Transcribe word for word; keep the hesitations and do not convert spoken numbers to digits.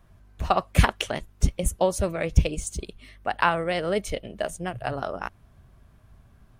Pork cutlet is also very tasty, but our religion does not allow us.